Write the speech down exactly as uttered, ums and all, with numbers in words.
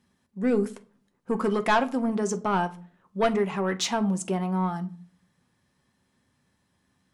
Ruth, who could look out of the windows above, wondered how her chum was getting on.